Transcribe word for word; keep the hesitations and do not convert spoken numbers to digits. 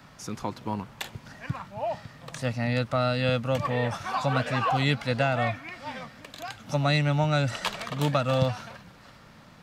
centralt i banan. Så jag kan hjälpa, jag är bra på att komma till på djupled där och komma in med många gubbar och